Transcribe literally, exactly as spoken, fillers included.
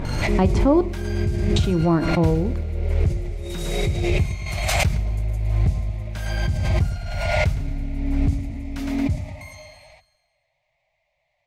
I told she weren't old.